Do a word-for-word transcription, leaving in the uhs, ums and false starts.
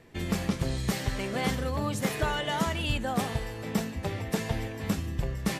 Tengo el rouge descolorido.